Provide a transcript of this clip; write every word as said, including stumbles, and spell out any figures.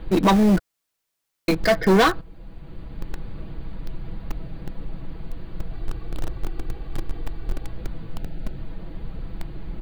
bị bong các thứ đó.